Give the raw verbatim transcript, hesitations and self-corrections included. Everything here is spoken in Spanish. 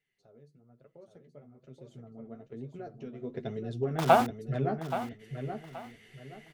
¿Sabes? No me atrapó. Sé que para muchos es una muy buena película. Yo digo que también es buena. Ah, ¿verdad? ¿verdad? ¿verdad?